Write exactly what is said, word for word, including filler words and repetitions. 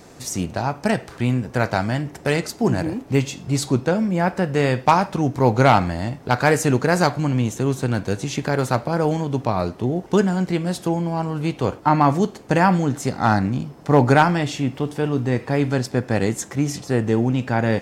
SIDA PrEP, prin tratament preexpunere. Mm-hmm. Deci discutăm, iată, de patru programe la care se lucrează acum în Ministerul Sănătății și care o să apară unul după altul până în trimestrul unu anul viitor. Am avut prea mulți ani programe și tot felul de cai verzi pe pereți scrise de unii care